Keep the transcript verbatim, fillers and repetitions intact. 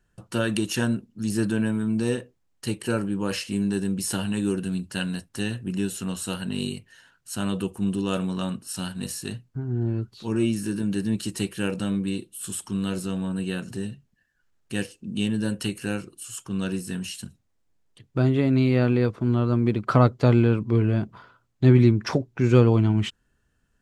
Hatta geçen vize dönemimde tekrar bir başlayayım dedim. Bir sahne gördüm internette. Biliyorsun o sahneyi. Sana dokundular mı lan sahnesi. Evet. Orayı izledim. Dedim ki tekrardan bir Suskunlar zamanı geldi. Ger yeniden tekrar Suskunlar izlemiştim. Bence en iyi yerli yapımlardan biri. Karakterler böyle ne bileyim çok güzel oynamış.